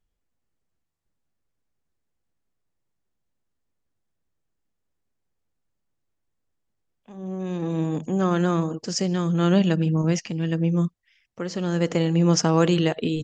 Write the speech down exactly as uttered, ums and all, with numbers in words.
Mm, no, no, entonces no, no, no es lo mismo, ¿ves que no es lo mismo? Por eso no debe tener el mismo sabor y, la, y